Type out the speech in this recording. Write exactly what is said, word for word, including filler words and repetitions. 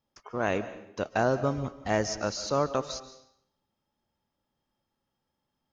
described the album as a sort of